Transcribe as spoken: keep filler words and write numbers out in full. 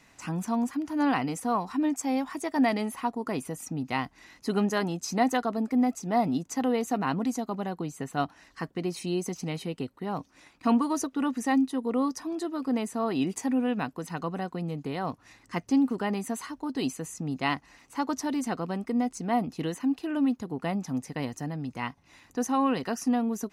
장성 삼 터널 안에서 화물차에 화재가 나는 사고가 있었습니다. 조금 전 이 진화 작업은 끝났지만 이 차로에서 마무리 작업을 하고 있어서 각별히 주의해서 지나셔야겠고요. 경부고속도로 부산 쪽으로 청주 부근에서 일 차로를 막고 작업을 하고 있는데요. 같은 구간에서 사고도 있었습니다. 사고 처리 작업은 끝났지만 뒤로 삼 킬로미터 구간 정체가 여전합니다. 또 서울 외곽순환고속도로